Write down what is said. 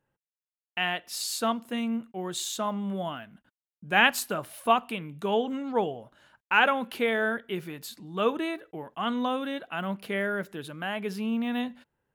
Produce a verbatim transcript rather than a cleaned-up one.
at something or someone. That's the fucking golden rule. I don't care if it's loaded or unloaded. I don't care if there's a magazine in it.